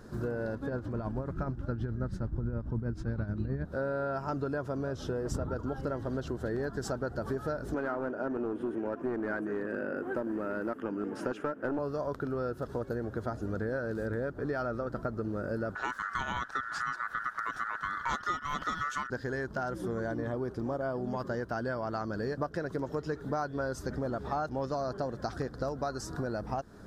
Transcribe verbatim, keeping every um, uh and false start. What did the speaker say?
ثالث من العمر قامت بتفجير نفسها قبال سيارة أمنية. أه الحمد لله ما فماش إصابات مختلفة، ما فماش وفيات، إصابات طفيفة. ثمانية عوان آمنوا وزوج مواطنين يعني تم نقلهم للمستشفى. الموضوع كل الفرقة الوطنية مكافحة الإرهاب اللي على ضوء تقدم الأبحاث داخلية تعرف يعني هوية المرأة ومعطيات عليها وعلى عملية. بقينا كما قلت لك بعد ما استكمال الأبحاث، موضوع طور التحقيق تو بعد استكمال الأبحاث.